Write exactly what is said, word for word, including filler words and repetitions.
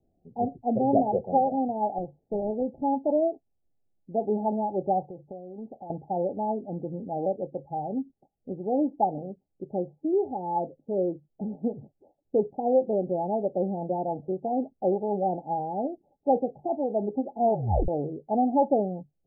And, and then uh, Carla and I are fairly confident that we hung out with Doctor Strange on Pirate Night and didn't know it at the time. It was really funny because he had his his pirate bandana that they hand out on Cruise Line over one eye. It's like a couple of them because obviously, and I'm hoping